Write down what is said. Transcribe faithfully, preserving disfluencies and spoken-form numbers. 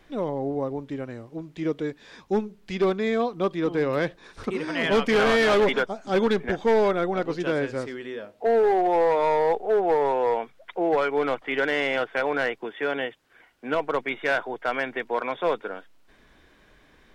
No, hubo algún tironeo, un tirote, un tironeo, no tiroteo, ¿eh? Tironeo, un tironeo, no, algún, tiro... algún empujón, alguna cosita de esas. Hubo, hubo, hubo algunos tironeos, algunas discusiones no propiciadas justamente por nosotros.